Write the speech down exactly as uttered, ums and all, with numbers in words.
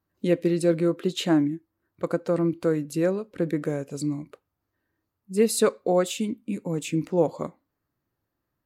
Я передергиваю плечами, по которым то и дело пробегает озноб. Здесь все очень и очень плохо.